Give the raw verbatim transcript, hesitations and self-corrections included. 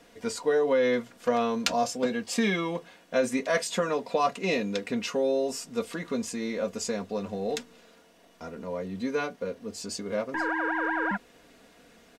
the square wave from oscillator two as the external clock in that controls the frequency of the sample and hold. I don't know why you do that, but let's just see what happens.